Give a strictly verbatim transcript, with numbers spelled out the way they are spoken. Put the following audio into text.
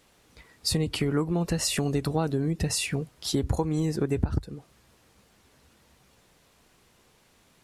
Ce n'est que l'augmentation des droits de mutation qui est promise aux départements.